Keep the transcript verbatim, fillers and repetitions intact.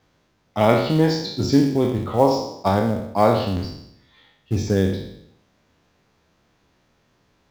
Alchemist simply because I'm an alchemist, he said.